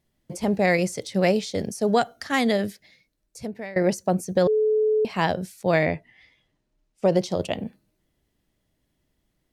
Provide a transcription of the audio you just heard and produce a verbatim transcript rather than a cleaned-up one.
temporary situation. So what kind of temporary responsibility do you have for for the children?